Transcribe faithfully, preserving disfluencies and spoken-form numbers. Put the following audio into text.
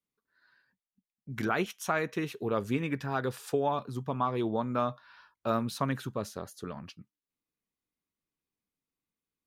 gleichzeitig oder wenige Tage vor Super Mario Wonder ähm, Sonic Superstars zu launchen.